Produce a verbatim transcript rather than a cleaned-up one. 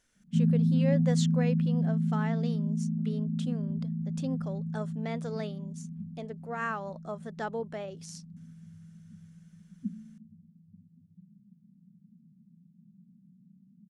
She could hear the scraping of violins being tuned, the tinkle of mandolins, and the growl of the double bass.